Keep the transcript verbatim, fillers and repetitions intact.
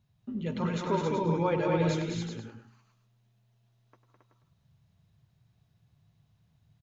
Jatorrizko kopurua erabiliz bizitzera.